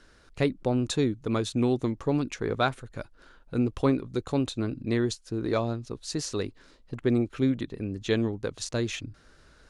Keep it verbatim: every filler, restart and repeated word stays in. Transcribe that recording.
Cape Bon too, the most northern promontory of Africa, and the point of the continent nearest to the islands of Sicily, had been included in the general devastation.